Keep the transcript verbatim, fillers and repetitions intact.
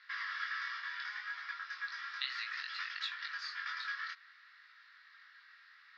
Basic attachments.